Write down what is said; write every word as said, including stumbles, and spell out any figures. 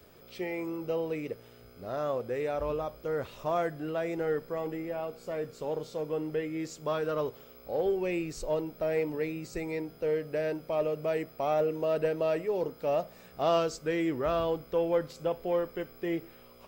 the lead. Now they are all after Hardliner from the outside. Sorsogon Bay is bilateral. Always on time, racing in third, then followed by Palma de Mallorca as they round towards the four fifty.